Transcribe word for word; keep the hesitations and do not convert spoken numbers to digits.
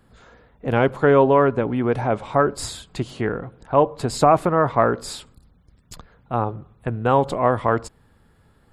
And I pray, O Lord, that we would have hearts to hear. Help to soften our hearts um, and melt our hearts